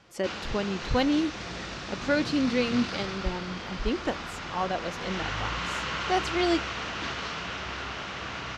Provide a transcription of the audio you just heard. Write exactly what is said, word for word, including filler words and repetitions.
It's at twenty twenty, a protein drink, and um, I think that's all that was in that box. That's really